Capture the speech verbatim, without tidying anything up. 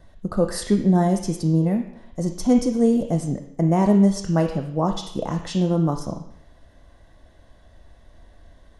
Lecoq scrutinized his demeanor as attentively as an anatomist might have watched the action of a muscle.